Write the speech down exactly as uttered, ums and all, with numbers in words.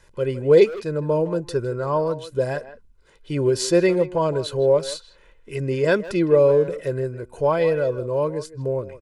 But he waked in a moment to the knowledge that he was sitting upon his horse in the empty road and in the quiet of an August morning.